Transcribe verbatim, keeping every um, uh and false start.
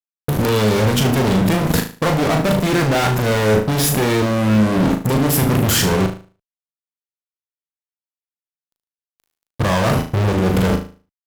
eh, recentemente, proprio a partire da eh, queste, mh, da queste percussioni. Prova, uno, due, tre.